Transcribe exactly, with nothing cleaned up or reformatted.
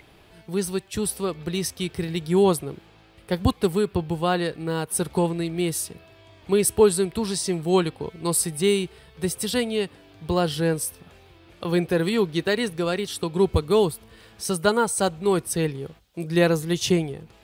вызвать чувства, близкие к религиозным, как будто вы побывали на церковной мессе. Мы используем ту же символику, но с идеей достижения блаженства. В интервью гитарист говорит, что группа Ghost создана с одной целью – для развлечения.